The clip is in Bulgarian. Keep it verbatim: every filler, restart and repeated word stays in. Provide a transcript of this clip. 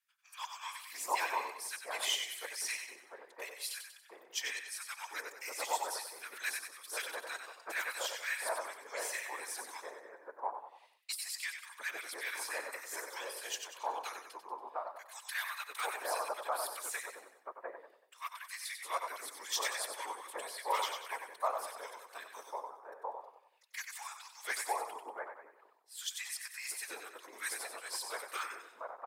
Много нови християни са бивши фарисеи. Те мислят, че за да могат езичниците да влезат в църквата, трябва да живеят според Моисеевия закон. Истинският проблем, разбира се, е закон срещу благодат. Какво трябва да правим, за да бъдем спасени? Това предизвиква разгорещени спорове в този важен превод на законът на Бога. Какво е благовестието? Същинската истина на благовестието е смъртта,